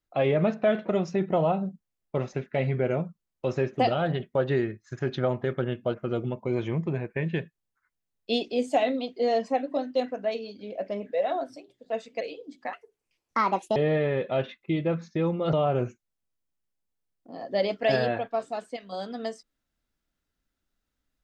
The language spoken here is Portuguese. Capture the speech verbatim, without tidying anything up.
Aí é mais perto para você ir para lá, né? Para você ficar em Ribeirão, pra você estudar, a gente pode, se você tiver um tempo, a gente pode fazer alguma coisa junto, de repente. E, e sabe, sabe quanto tempo é daí de, até Ribeirão, assim? Tipo, você acha que é de casa? Ah, deve ser. É, acho que deve ser umas horas. Ah, daria para ir É, para passar a semana, mas